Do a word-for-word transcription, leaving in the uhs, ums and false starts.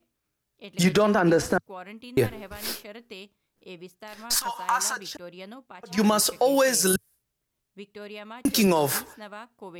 એટલે you don't understand. ક્વોરન્ટાઇનમાં રહેવાની શરતે એ વિસ્તારમાં ફસાયેલા વિક્ટોરિયાનો પાછો you must always thinking of